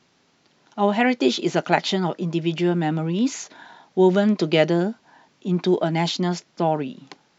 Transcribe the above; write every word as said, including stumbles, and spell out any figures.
our heritage is a collection of individual memories woven together into a national story